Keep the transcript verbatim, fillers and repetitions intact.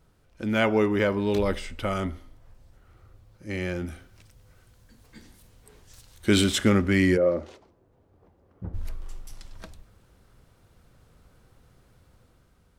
And that way we have a little extra time. And because it's going to be uh,